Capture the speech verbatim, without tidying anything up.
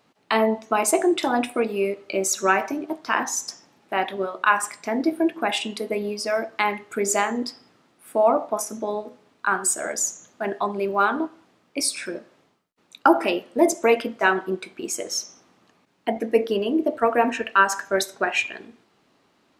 And my second challenge for you is writing a test that will ask ten different questions to the user and present four possible answers when only one is true. Okay, let's break it down into pieces. At the beginning, the program should ask first question.